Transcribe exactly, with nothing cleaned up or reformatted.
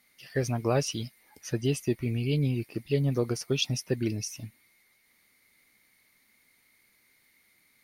разногласий, содействия примирению и укрепления долгосрочной стабильности.